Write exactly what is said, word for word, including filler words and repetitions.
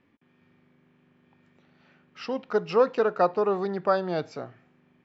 Шутка Джокера, которую вы не поймете.